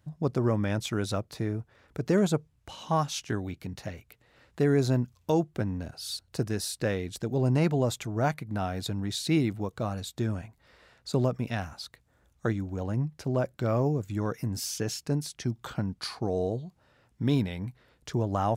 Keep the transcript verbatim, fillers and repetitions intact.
what the romancer is up to, but there is a posture we can take. There is an openness to this stage that will enable us to recognize and receive what God is doing. So let me ask, are you willing to let go of your insistence to control, meaning to allow